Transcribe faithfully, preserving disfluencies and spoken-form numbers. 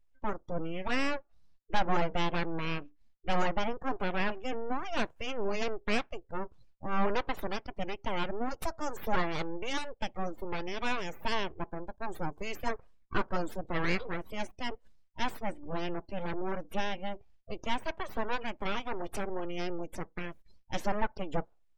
oportunidad de volver a amar, de volver a encontrar a alguien muy afín, muy empático, o una persona que tiene que ver mucho con su ambiente, con su manera de ser, de pronto con su oficio o con su trabajo. Así es que eso es bueno, que el amor llegue y que a esa persona le traiga mucha armonía y mucha paz. Eso es lo que yo